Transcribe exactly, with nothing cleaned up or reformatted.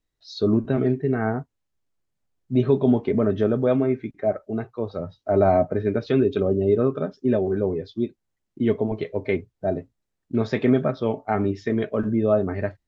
absolutamente nada. Dijo como que, bueno, yo le voy a modificar unas cosas a la presentación, de hecho le voy a añadir otras y la voy, lo voy a subir. Y yo como que, ok, dale. No sé qué me pasó, a mí se me olvidó, además era